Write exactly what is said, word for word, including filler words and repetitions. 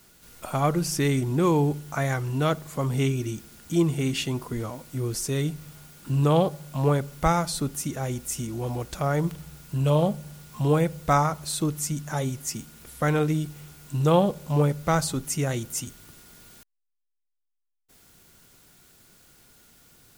How to say no, I am not from Haiti. In Haitian Creole, you will say non, moi pas sorti Haïti. One more time. Non, moi pas sorti Haïti. Finally, non, moi pas sorti Haïti.